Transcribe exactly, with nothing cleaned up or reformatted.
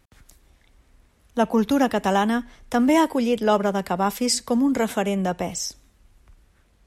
La cultura catalana també ha acollit l'obra de Cavafis com un referent de pes.